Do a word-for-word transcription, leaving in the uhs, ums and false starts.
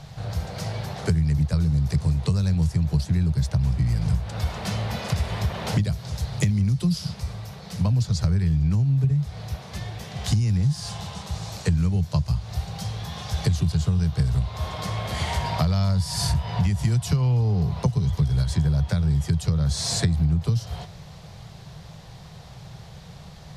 pero inevitablemente con toda la emoción posible lo que estamos viviendo. Mira, en minutos vamos a saber el nombre, quién es el nuevo Papa, el sucesor de Pedro. A las dieciocho, poco después de las seis de la tarde, dieciocho horas seis minutos,